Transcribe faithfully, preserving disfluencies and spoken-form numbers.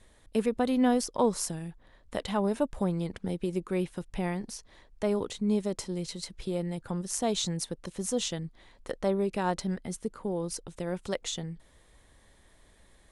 Everybody knows also that however poignant may be the grief of parents, they ought never to let it appear in their conversations with the physician that they regard him as the cause of their affliction.